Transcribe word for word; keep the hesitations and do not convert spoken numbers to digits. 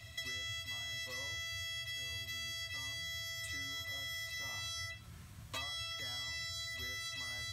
with my bow till we come to a stop. Up, down with my